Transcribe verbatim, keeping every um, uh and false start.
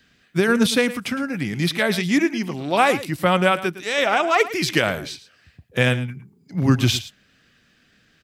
They're in the same fraternity. And these guys that you didn't even like, you found out that, hey, I like these guys. And we're just